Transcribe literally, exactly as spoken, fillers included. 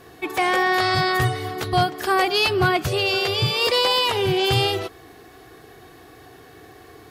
पोखरी मझी